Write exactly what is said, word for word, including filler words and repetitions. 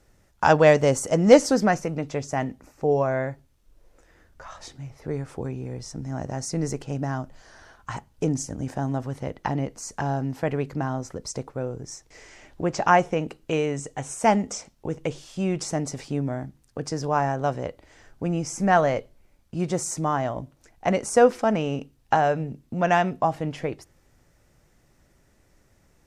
I wear this, and this was my signature scent for, gosh, maybe three or four years, something like that. As soon as it came out, I instantly fell in love with it, and it's um, Frédéric Mal's Lipstick Rose, which I think is a scent with a huge sense of humor, which is why I love it. When you smell it, you just smile. And it's so funny um, when I'm often traipsed